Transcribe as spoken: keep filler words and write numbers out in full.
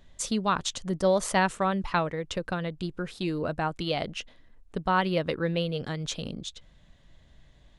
As he watched, the dull saffron powder took on a deeper hue about the edge, the body of it remaining unchanged.